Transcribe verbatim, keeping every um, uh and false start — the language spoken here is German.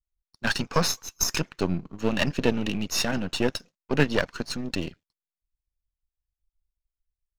Nach dem Postskriptum wurden entweder nur die Initialen notiert oder die Abkürzung D.